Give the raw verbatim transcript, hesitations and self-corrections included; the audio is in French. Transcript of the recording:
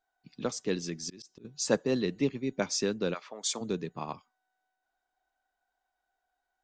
lorsqu'elles existent, s'appellent les dérivées partielles de la fonction de départ.